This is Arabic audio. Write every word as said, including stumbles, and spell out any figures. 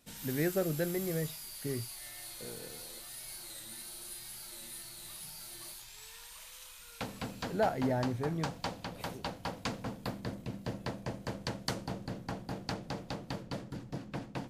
اللي بيظهر قدام مني ماشي اوكي. لا يعني فاهمني.